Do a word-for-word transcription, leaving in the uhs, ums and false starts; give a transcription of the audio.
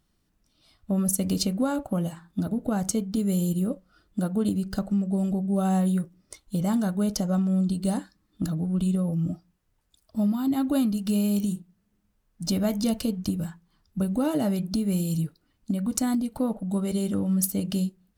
Omusege kye gwakola nga gukwata eddiba eryo nga gulibikka ku mugongo gwalyo era nga gwetaba mu ndiga nga guwulira omwo. Omwana gw'endiga eri gye baggyako eddiba bwe gwalaba eddiba eryo ne gutandika okugoberera omusege